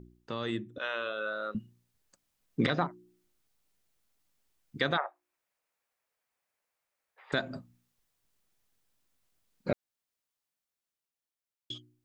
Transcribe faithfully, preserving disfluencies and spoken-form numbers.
طيب آه جدع. جدع. لا.